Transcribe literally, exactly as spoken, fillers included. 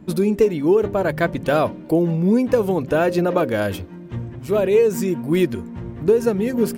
do interior para a capital com muita vontade na bagagem. Juarez e Guido, dois amigos